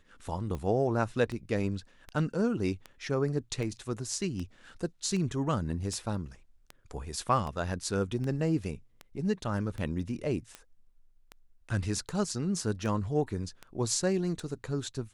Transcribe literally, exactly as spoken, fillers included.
fond of all athletic games, and early showing a taste for the sea that seemed to run in his family, for his father had served in the Navy in the time of Henry the Eighth, and his cousin, Sir John Hawkins, was sailing to the coast of